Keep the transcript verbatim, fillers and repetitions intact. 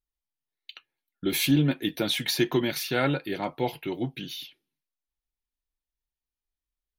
Le film est un succès commercial et rapporte roupies.